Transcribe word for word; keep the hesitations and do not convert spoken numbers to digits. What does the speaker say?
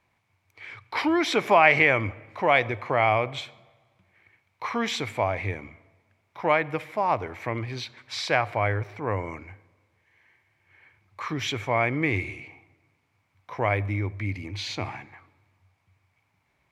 "Crucify him!" cried the crowds. "Crucify him!" cried the Father from his sapphire throne. "Crucify me!" cried the obedient Son.